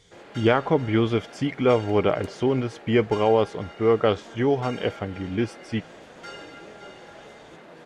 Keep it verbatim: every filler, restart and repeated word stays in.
Jakob Joseph Ziegler wurde als Sohn des Bierbrauers und Bürgers Johann Evangelist Ziegler